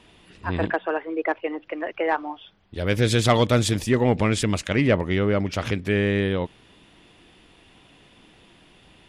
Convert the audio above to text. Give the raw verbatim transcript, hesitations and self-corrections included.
hacer caso a las indicaciones que, que damos. Y a veces es algo tan sencillo como ponerse mascarilla, porque yo veo a mucha gente